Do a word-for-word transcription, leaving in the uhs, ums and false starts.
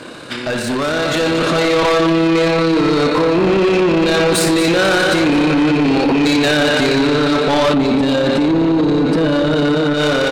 أزواجا خيرا منكن مسلمات مؤمنات قانتات